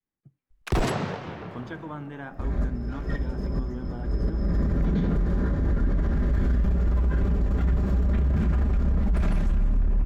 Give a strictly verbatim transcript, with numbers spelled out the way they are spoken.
Kontxako bandera aurten nork irabaziko duen badakizu?